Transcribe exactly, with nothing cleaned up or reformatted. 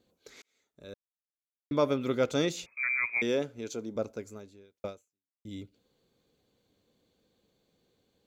Niebawem druga część, jeżeli Bartek znajdzie czas i